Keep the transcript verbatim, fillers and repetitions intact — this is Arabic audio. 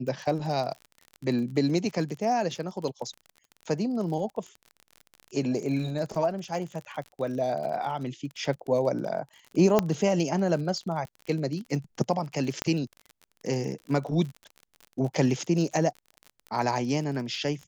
ندخلها بال... بالميديكال بتاعي علشان اخد الخصم. فدي من المواقف اللي, اللي طب انا مش عارف اضحك ولا اعمل فيك شكوى ولا ايه رد فعلي انا لما اسمع الكلمه دي. انت طبعا كلفتني مجهود وكلفتني قلق على عيان انا مش شايفه